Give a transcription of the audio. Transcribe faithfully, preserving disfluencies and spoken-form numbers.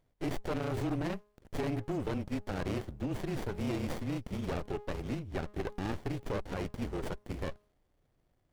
اس تناظر میں چینگٹو ون کی تاریخ دوسری صدی عیسوی کی یا تو پہلی یا پھر آخری چوتھائی کی ہو سکتی ہے۔